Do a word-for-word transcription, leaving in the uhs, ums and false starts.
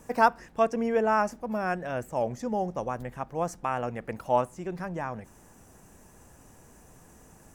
นะครับพอจะมีเวลาสักประมาณเอ่อสองชั่วโมงต่อวันไหมครับเพราะว่าสปาเราเนี่ยเป็นคอร์สที่ค่อนข้างยาวหน่อย